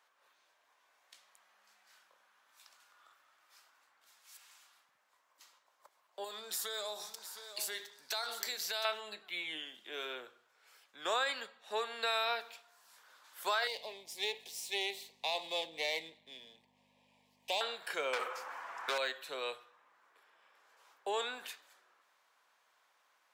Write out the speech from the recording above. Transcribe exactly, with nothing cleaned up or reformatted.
Und für auch, ich will Danke sagen, die äh, neunhundertzweiundsiebzig Abonnenten. Danke, Leute. Und